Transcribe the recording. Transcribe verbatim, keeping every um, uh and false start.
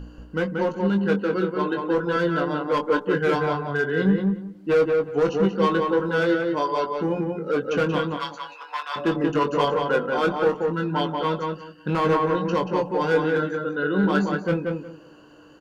Մենք փորձում ենք հետևել Կալիֆոռնիայի նահանգապետի հրահանգներին եւ ոչ մի Կալիֆոռնիայի քաղաքում չեն անցկացվում նմանատիպ միջոցառումներ, այլ փորձում են մարդկանց հնարավորին չափով պահել իրենց տներում, այսինքն